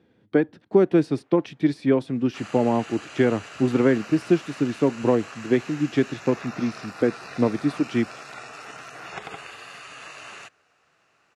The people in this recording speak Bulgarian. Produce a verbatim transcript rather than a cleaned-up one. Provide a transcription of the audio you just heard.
пет, което е с сто четиридесет и осем души по-малко от вчера. Оздравелите също са висок брой – две хиляди четиристотин тридесет и пет новите случаи.